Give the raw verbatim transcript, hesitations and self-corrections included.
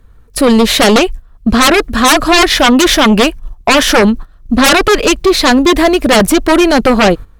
চল্লিশ সালে ভারত ভাগ হওয়ার সঙ্গে সঙ্গে অসম ভারতের একটি সাংবিধানিক রাজ্যে পরিণত হয়।